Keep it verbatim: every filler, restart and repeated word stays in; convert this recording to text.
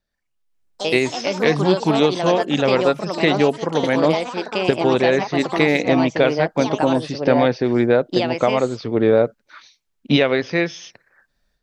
Es, Es, es muy es muy curioso y la verdad es que yo por lo menos te podría decir que en mi casa cuento con un sistema de seguridad, tengo cámaras de seguridad y a veces